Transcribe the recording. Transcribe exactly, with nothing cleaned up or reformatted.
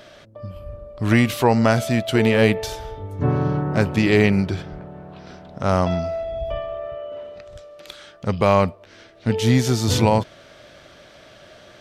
read from Matthew twenty-eight at the end um, about Jesus' last